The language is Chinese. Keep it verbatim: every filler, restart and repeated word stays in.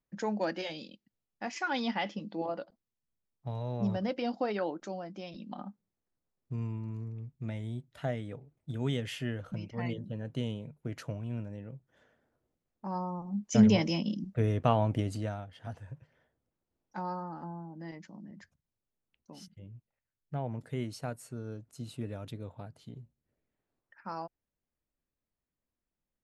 中国电影，它上映还挺多的。你们哦，那边会有中文电影吗？嗯，没太有，有也是很没太有。多年前的电影会重映的那种，哦，经像什么，典电影。对，《霸王别姬》啊啥的。啊啊，那种那种，懂。行，那我们可以下次继续聊这个话题。好。